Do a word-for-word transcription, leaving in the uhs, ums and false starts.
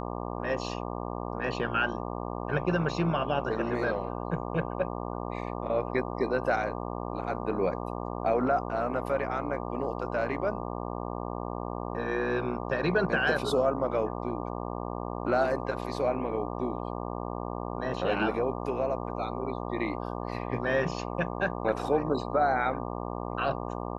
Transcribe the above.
ماشي ماشي يا معلم. احنا كده ماشيين مع بعض، خلي حلوين بالك. اهو. اه كده كده تعال لحد دلوقتي، او لا انا فارق عنك بنقطة تقريبا. أم، تقريبا انت في تعادل اه. سؤال ما جاوبتوش. لا انت في سؤال ما جاوبتوش، ماشي يا اللي عم. جاوبته غلط بتاع نور الشريف. ماشي. ما تخمش بقى يا عم. حاضر.